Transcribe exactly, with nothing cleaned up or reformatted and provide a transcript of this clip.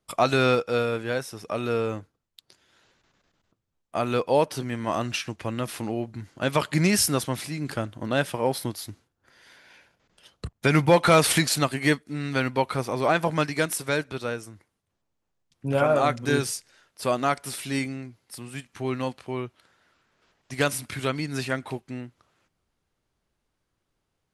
alle, äh, wie heißt das, alle, alle Orte mir mal anschnuppern, ne, von oben. Einfach genießen, dass man fliegen kann und einfach ausnutzen. Wenn du Bock hast, fliegst du nach Ägypten, wenn du Bock hast, also einfach mal die ganze Welt bereisen. Nach Ja, Antarktis, zur Antarktis fliegen, zum Südpol, Nordpol, die ganzen Pyramiden sich angucken.